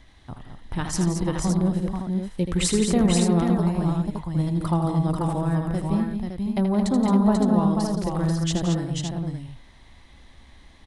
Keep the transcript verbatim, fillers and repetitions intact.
Passing over the Pont-Neuf, they pursued their way along the quay, then calling Le Couvent and Pépin, and went along by the walls of the Grand Châtelet.